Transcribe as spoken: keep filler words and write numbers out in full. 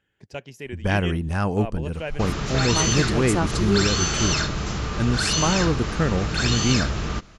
Kentucky State of the Battery Union. now opened uh, at a point almost midway between the other two, and the smile of the colonel came again.